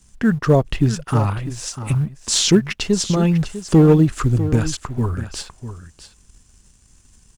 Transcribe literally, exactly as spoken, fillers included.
Peter dropped his eyes and searched his mind thoroughly for the best words.